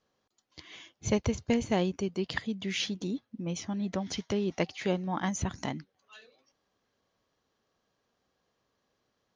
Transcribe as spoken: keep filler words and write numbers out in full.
Cette espèce a été décrite du Chili, mais son identité est actuellement incertaine.